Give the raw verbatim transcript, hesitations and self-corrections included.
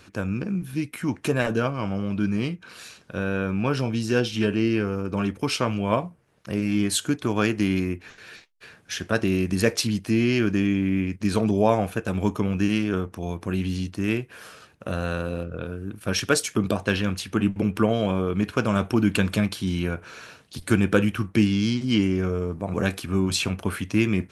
Tu as même vécu au Canada à un moment donné. Euh, moi, j'envisage d'y aller euh, dans les prochains mois. Et est-ce que tu aurais des, je sais pas, des, des activités, euh, des, des endroits en fait à me recommander euh, pour, pour les visiter? Euh, Enfin, je sais pas si tu peux me partager un petit peu les bons plans. Euh, mets-toi dans la peau de quelqu'un qui euh, qui connaît pas du tout le pays et euh, bon voilà, qui veut aussi en profiter, mais